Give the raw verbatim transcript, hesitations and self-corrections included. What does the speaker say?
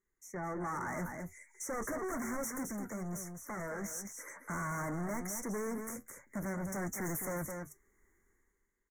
show live. So a couple of housekeeping things first. Uh, next week, November third through the fifth,